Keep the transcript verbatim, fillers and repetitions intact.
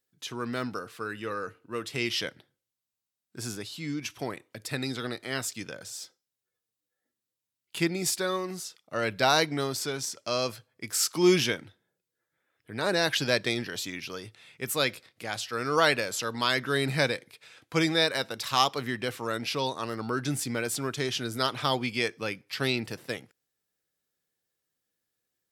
to remember for your rotation. This is a huge point. Attendings are going to ask you this. Kidney stones are a diagnosis of exclusion. They're not actually that dangerous usually. It's like gastroenteritis or migraine headache. Putting that at the top of your differential on an emergency medicine rotation is not how we get like trained to think.